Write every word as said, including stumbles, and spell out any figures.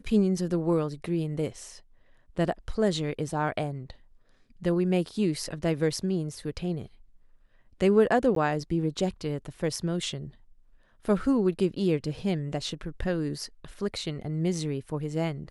opinions of the world agree in this, that pleasure is our end, though we make use of diverse means to attain it. They would otherwise be rejected at the first motion. For who would give ear to him that should propose affliction and misery for his end?